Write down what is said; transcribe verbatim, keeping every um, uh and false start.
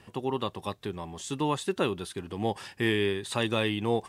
ところだとかっていうのはもう出動はしてたようですけれども、えー、災害の